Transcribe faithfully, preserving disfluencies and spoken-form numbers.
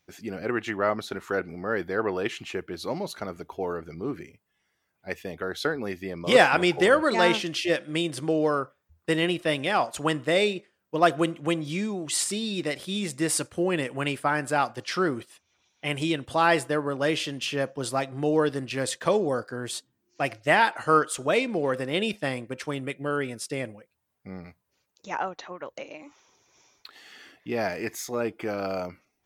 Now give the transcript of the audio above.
you know, Edward G. Robinson and Fred MacMurray, their relationship is almost kind of the core of the movie, I think, or certainly the emotional Yeah, I mean, core. Their relationship yeah. means more than anything else. When they, well, like when, when you see that he's disappointed when he finds out the truth and he implies their relationship was like more than just coworkers, like that hurts way more than anything between MacMurray and Stanwyck. Mm. Yeah. Oh, totally. Yeah. It's like, uh,